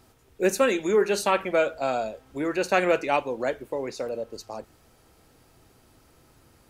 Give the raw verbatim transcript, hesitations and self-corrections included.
It's funny. We were just talking about uh, we were just talking about Diablo right before we started up this podcast.